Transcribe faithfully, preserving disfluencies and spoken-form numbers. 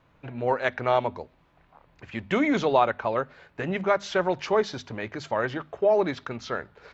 more economical. If you do use a lot of color, then you've got several choices to make as far as your quality is concerned.